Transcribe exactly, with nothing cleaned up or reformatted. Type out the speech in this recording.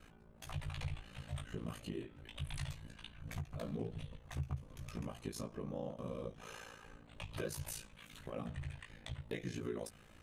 Je vais marquer un mot. Je vais marquer simplement euh, test. Voilà. Et que je vais lancer.